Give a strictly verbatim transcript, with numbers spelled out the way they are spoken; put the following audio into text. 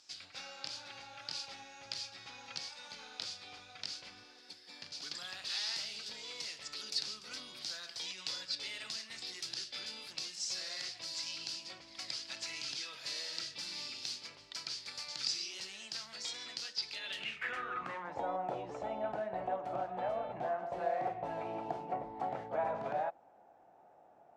With my eyelids glued to a roof, I feel much better when there's little to prove. And with certainty, I tell you you're hurting me. You see, it ain't always sunny, but you got a new coat. And every song you sing, I'm learning note for note, and I'm certainly right where I